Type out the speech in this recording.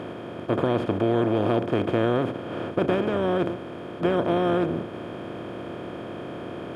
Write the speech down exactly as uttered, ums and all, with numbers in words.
across the board will help take care of. But then there are there are